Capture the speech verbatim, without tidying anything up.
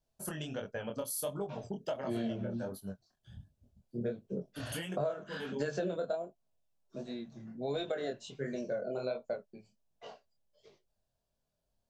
Fielding करते हैं, मतलब सब लोग बहुत तगड़ा फील्डिंग करते हैं उसमें। बिल्कुल। और जैसे मैं बताऊं, जी जी वो भी बड़ी अच्छी फील्डिंग कर मतलब करते हैं।